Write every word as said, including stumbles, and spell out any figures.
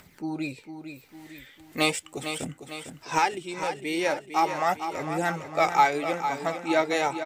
पूरी पूरी next question, हाल ही में बेयर आ मास्क अभियान का आयोजन कहाँ किया गया?